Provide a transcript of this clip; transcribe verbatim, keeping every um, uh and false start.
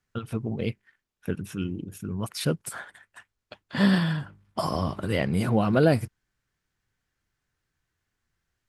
ألف جون ايه؟ في ال- في ال- في الماتشات. اه يعني هو عملها.